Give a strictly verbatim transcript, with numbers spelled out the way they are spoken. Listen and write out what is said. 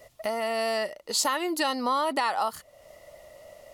شمیم جان، ما در آخر